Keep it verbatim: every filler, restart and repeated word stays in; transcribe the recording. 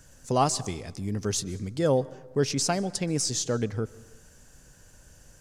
philosophy at the University of McGill, where she simultaneously started her